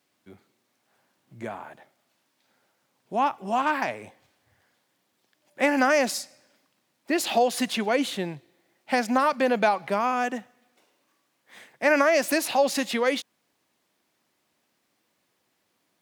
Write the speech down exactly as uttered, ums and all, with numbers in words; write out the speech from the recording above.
God. Why? Why? Ananias, this whole situation has not been about God. Ananias, this whole situation